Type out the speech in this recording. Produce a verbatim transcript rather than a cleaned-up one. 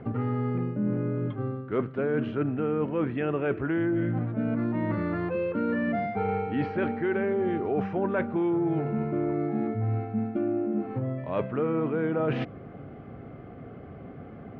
que peut-être je ne reviendrai plus. Il circulait au fond de la cour à pleurer la ch...